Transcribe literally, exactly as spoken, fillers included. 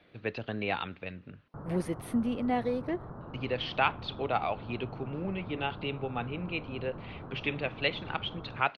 Veterinäramt wenden. Wo sitzen die in der Regel? Jede Stadt oder auch jede Kommune, je nachdem, wo man hingeht, jede bestimmter Flächenabschnitt hat